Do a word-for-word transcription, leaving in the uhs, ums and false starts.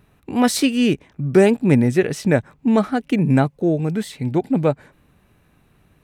ꯃꯁꯤꯒꯤ bank manager ꯑꯁꯤꯅ ꯃꯍꯥꯛꯀꯤ ꯅꯥꯀꯣꯡ ꯑꯗꯨ ꯁꯦꯡꯗꯣꯛꯅꯕ